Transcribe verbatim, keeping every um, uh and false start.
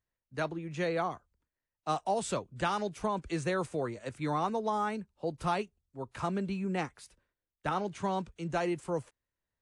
W J R. Uh, also, Donald Trump is there for you. If you're on the line, hold tight. We're coming to you next. Donald Trump indicted for a